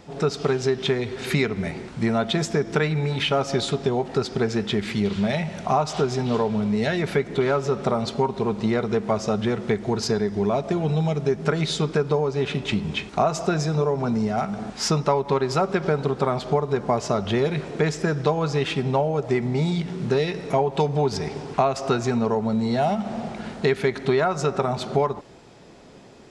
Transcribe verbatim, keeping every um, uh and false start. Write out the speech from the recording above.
optsprezece firme. Din aceste trei mii șase sute optsprezece firme, astăzi în România efectuează transport rutier de pasageri pe curse regulate un număr de trei sute douăzeci și cinci. Astăzi în România sunt autorizate pentru transport de pasageri peste douăzeci și nouă de mii de autobuze. Astăzi în România efectuează transport